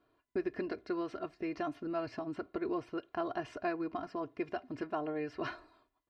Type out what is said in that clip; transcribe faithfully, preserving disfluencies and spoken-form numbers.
who the conductor was of the Dance of the Melotons, but it was the L S O. We might as well give that one to Valerie as well.